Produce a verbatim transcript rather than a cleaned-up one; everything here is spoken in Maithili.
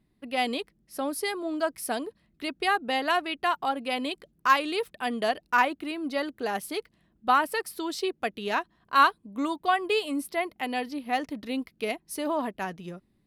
ऑर्गेनिक सौंसे मूंगक सङ्ग, कृपया Bella Vita organic eyelift under eye cream gel classic, बाँसक सुशी पटिया आ Glucon D instant energy health drink केँ सेहो हटा दिअ।